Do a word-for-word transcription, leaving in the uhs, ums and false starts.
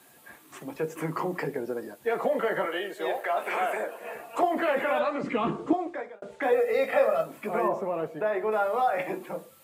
間違ってた。今回からじゃないや。いや、今回からでいいですよ。いいですか？すいません。今回から何ですか？今回から使える英会話なんですけど、素晴らしい。だいごだんは、えっと、